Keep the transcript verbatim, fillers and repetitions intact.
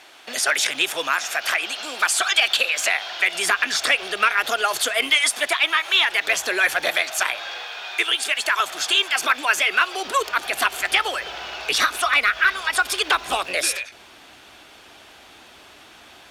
Soll ich René Fromage verteidigen? Was soll der Käse? Wenn dieser anstrengende Marathonlauf zu Ende ist, wird er einmal mehr der beste Läufer der Welt sein. Übrigens werde ich darauf bestehen, dass Mademoiselle Mambo Blut abgezapft wird. Jawohl. Ich habe so eine Ahnung, als ob sie gedoppt worden ist.